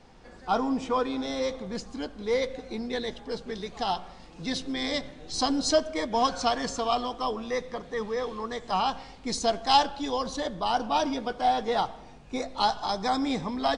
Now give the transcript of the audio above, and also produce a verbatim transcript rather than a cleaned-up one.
अरुण शौरी ने एक विस्तृत लेख इंडियन एक्सप्रेस में लिखा, जिसमें संसद के बहुत सारे सवालों का उल्लेख करते हुए उन्होंने कहा कि सरकार की ओर से बार बार ये बताया गया कि आगामी हमला